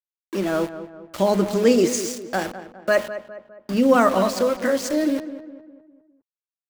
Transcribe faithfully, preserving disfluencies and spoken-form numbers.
you know, call the police. Uh, but you are also a person